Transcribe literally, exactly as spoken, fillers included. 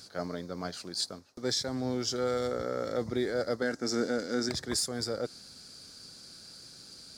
Câmara, ainda mais felizes estamos. Deixamos uh, abri- abertas as inscrições a